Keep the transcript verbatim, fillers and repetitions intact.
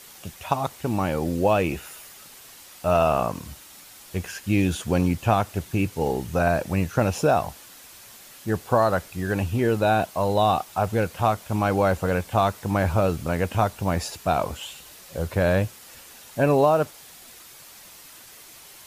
to talk to my wife um, excuse when you talk to people that when you're trying to sell your product. You're going to hear that a lot. I've got to talk to my wife. I got to talk to my husband. I got to talk to my spouse. Okay? And a lot of